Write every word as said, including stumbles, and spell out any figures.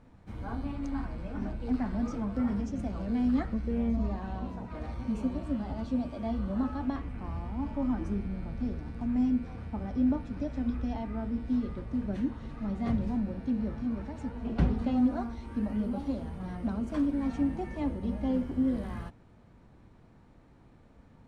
Em cảm ơn chị Ngọc Quyên về chia sẻ ngày hôm nay nhé. Ok. Thì uh, mình xin phép dừng lại livestream tại đây. Nếu mà các bạn có câu hỏi gì thì mình có thể comment hoặc là inbox trực tiếp cho đê ca Eyebrow Beauty để được tư vấn. Ngoài ra nếu mà muốn tìm hiểu thêm về các dịch vụ của đê ca nữa thì mọi người có thể đón xem những livestream tiếp theo của đê ca cũng như là